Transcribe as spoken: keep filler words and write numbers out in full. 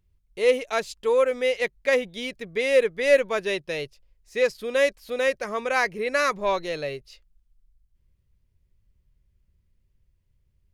एहि स्टोरमे एकहि गीत बेर बेर बजैत अछि से सुनैत सुनैत हमरा घृणा भऽ गेल अछि।